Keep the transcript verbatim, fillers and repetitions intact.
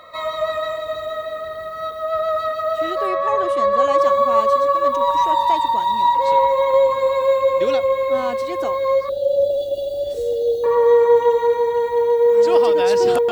其实对于 Power 的选择来讲的话，其实根本就不需要再去管你了。是，留了啊，直接走。这好难受。